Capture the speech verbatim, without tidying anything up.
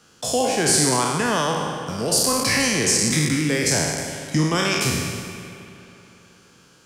Cautious you are now, the more spontaneous you can be later. Your money can